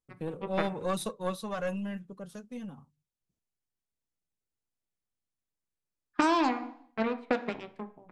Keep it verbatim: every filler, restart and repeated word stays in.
फिर वो वो सब वो सब अरेंजमेंट तो कर सकती है ना। हाँ, अरेंज कर देंगे तो।